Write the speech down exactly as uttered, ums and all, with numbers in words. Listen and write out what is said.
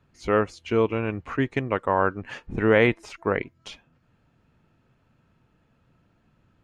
Serves children in pre-kindergarten through eighth grade.